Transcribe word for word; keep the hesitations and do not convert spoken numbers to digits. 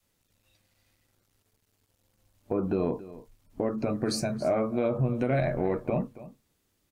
Och då arton procent av hundra är arton.